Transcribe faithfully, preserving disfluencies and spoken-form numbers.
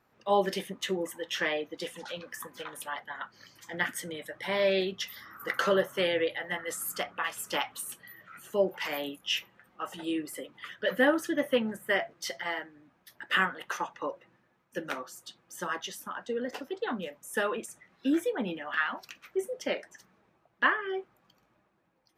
all the different tools of the trade, the different inks and things like that, anatomy of a page, the colour theory, and then there's step-by-steps, full page of using. But those were the things that um, apparently crop up the most. So I just thought I'd do a little video on you. So it's easy when you know how, isn't it? Bye.